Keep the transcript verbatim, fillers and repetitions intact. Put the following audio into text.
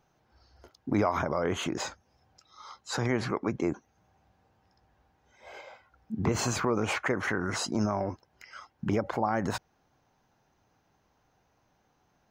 We all have our issues. So here's what we do. This is where the scriptures, you know, be applied to